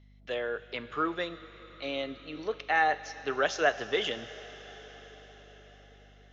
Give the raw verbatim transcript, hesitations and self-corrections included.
They're improving, and you look at the rest of that division,